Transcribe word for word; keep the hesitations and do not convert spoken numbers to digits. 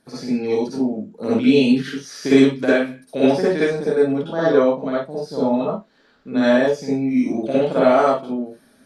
assim, em outro ambiente, você deve com certeza entender muito melhor como é que funciona, né, assim, o contrato,